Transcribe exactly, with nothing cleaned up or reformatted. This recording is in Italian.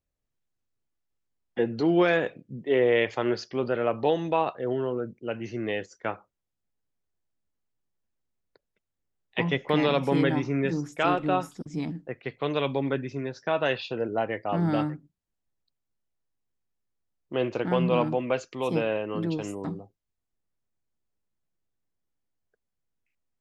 E due eh, fanno esplodere la bomba e uno le- la disinnesca. E che quando la Ok, sì, bomba è no, giusto, disinnescata, giusto, sì. e che quando la bomba è disinnescata esce dell'aria calda, Ah, mentre quando la ah, bomba sì, esplode non c'è giusto. nulla.